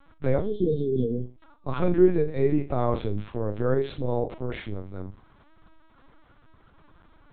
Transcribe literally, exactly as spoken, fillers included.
one hundred eighty thousand for a very small portion of them.